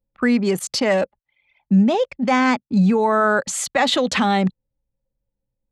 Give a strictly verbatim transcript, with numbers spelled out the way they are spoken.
previous tip, make that your special time.